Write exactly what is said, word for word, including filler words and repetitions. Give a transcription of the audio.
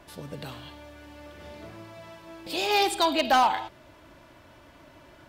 for the dawn. Yeah, it's gonna get dark.